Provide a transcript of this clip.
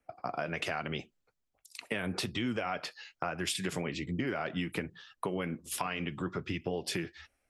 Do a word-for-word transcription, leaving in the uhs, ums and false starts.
an academy. And to do that, uh, there's two different ways you can do that. You can go and find a group of people to